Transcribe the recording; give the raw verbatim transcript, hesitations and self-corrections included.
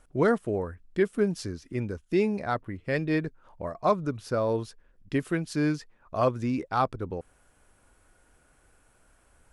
Wherefore, differences in the thing apprehended are of themselves differences of the appetible.